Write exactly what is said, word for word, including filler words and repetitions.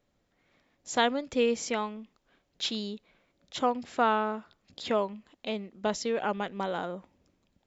Simon Tay Seong Chee Chong Fah Cheong and Bashir Ahmad Mallal